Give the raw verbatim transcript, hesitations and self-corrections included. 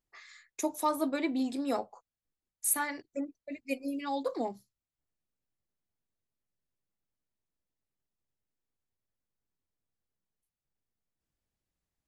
Çok fazla böyle bilgim yok. Sen senin böyle bir deneyimin oldu mu?